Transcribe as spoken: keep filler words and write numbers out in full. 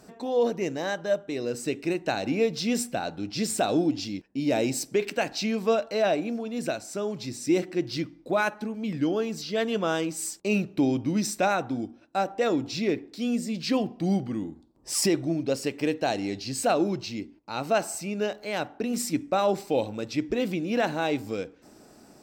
coordenada pela Secretaria de Estado de Saúde, e a expectativa é a imunização de cerca de quatro milhões de animais em todo o estado até o dia quinze de outubro. Segundo a Secretaria de Saúde, a vacina é a principal forma de prevenir a raiva